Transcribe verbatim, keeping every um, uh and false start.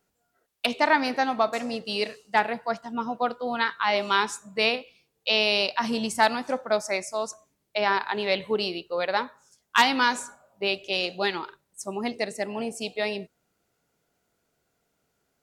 Esta herramienta nos va a permitir dar respuestas más oportunas, además de eh, agilizar nuestros procesos eh, a, a nivel jurídico, ¿verdad? Además de que, bueno, somos el tercer municipio en